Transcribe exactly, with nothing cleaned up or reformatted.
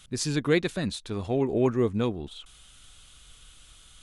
This is a great offence to the whole order of nobles.